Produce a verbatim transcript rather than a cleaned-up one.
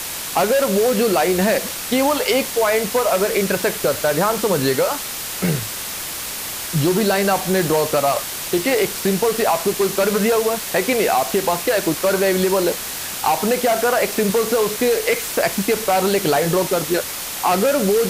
अगर वो जो लाइन है केवल एक पॉइंट पर अगर इंटरसेक्ट करता है, ध्यान समझिएगा, जो भी लाइन आपने ड्रॉ करा, ठीक है, एक सिंपल सी आपको कोई कर्व दिया हुआ है कि नहीं, आपके पास क्या है, कोई कर्व अवेलेबल है, आपने क्या करा, एक सिंपल से उसके एक्स एक्सिस के पैरेलल एक लाइन ड्रॉ कर दिया। अगर वो